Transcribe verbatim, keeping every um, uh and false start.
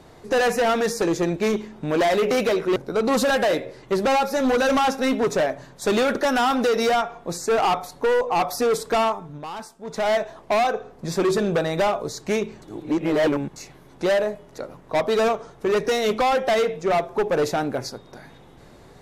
इस तरह से हम इस सॉल्यूशन की मोलैलिटी कैलकुलेट करते हैं। तो दूसरा टाइप, इस बार आपसे मोलर मास नहीं पूछा है, सोल्यूट का नाम दे दिया, उससे आपको आपसे उसका मास पूछा है और जो सॉल्यूशन बनेगा उसकी क्लियर है। चलो कॉपी करो, फिर देखते हैं एक और टाइप जो आपको परेशान कर सकता है।